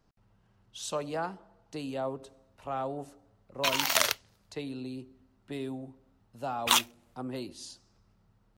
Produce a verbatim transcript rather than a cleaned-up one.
Soia, deuawd, prawf, roes, teulu, byw, ddaw, amheus.